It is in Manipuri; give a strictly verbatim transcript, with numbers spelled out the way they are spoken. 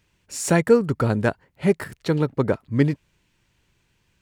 ꯁꯥꯏꯀꯜ ꯗꯨꯀꯥꯟꯗ ꯍꯦꯛ ꯆꯪꯂꯛꯄꯒ ꯃꯤꯅꯤꯠ